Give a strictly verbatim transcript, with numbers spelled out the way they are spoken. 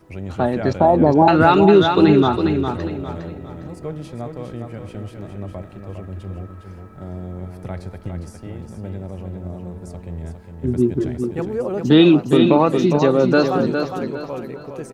że nie Ram by उसको नहीं मारता. Zgodzi się na to i wziąć na, na barki to, że będzie mógł w trakcie takiej misji będzie narażony na, na wysokie niebezpieczeństwo. Ja mówię o locie.